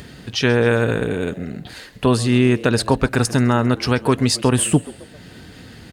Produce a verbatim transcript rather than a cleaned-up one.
че този телескоп е кръстен на, на човек, който ми се стори супер